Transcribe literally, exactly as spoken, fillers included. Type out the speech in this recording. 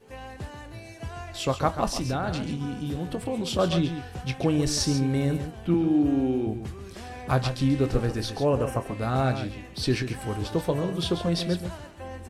Sua capacidade, e, e eu não estou falando só de, de conhecimento adquirido através da escola, da faculdade, seja o que for. Eu estou falando do seu conhecimento